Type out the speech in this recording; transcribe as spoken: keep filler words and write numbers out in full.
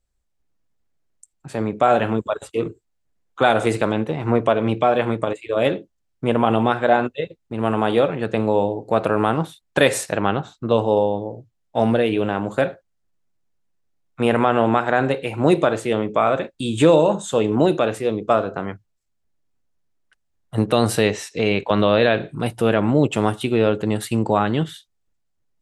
O sea, mi padre es muy parecido. Claro, físicamente, es muy pare- mi padre es muy parecido a él. Mi hermano más grande, mi hermano mayor, yo tengo cuatro hermanos, tres hermanos, dos ho- hombres y una mujer. Mi hermano más grande es muy parecido a mi padre y yo soy muy parecido a mi padre también. Entonces, eh, cuando era, esto era mucho más chico, yo había tenido cinco años,